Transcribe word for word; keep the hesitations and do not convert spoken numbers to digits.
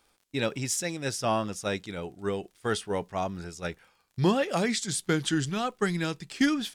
you know, he's singing this song. It's like, you know, real first world problems is like, my ice dispenser is not bringing out the cubes